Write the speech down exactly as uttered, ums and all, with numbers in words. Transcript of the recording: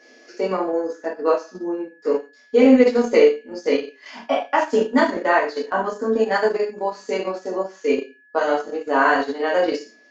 Tem uma música que eu gosto muito. E eu lembrei de você, não sei. É, assim, na verdade, a música não tem nada a ver com você, você, você. Com a nossa amizade, nem nada disso.